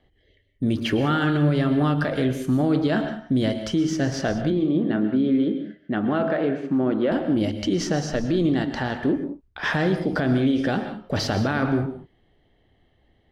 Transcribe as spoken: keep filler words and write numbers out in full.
Michuano ya mwaka elfu moja mia tisa sabini na mbili na mwaka elfu moja mia tisa sabini na tatu haikukamilika kwa sababu